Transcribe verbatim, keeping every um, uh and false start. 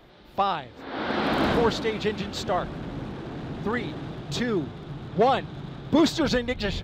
five, four-stage engine start, three, two, one, boosters ignition.